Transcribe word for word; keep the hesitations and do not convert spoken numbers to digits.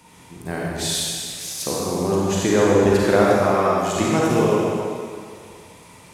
neviem, celkovo možno štyri alebo päť krát a vždy ma to